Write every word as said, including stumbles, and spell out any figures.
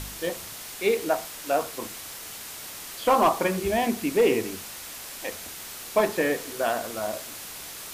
sì? E la, la, sono apprendimenti veri. Ecco. Poi c'è la, la